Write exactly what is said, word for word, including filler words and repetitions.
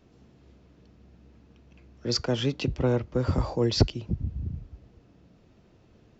расскажите про рп хохольский